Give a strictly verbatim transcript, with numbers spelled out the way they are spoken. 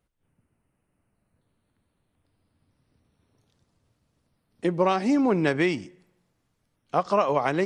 إبراهيم النبي أقرأ عليك